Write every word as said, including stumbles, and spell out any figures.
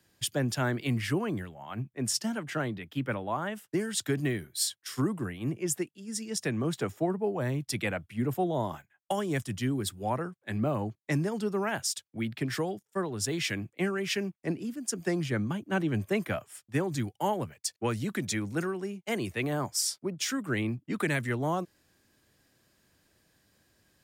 Spend time enjoying your lawn instead of trying to keep it alive? There's good news. TruGreen is the easiest and most affordable way to get a beautiful lawn. All you have to do is water and mow, and they'll do the rest. Weed control, fertilization, aeration, and even some things you might not even think of. They'll do all of it, while you can do literally anything else. With TruGreen, you can have your lawn